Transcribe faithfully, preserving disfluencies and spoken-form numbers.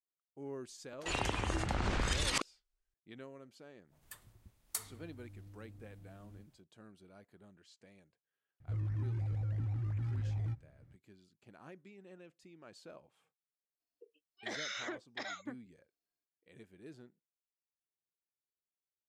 or sell. You know what I'm saying? So if anybody could break that down into terms that I could understand, I would really appreciate that. Because can I be an N F T myself? Is that possible to do yet? And if it isn't,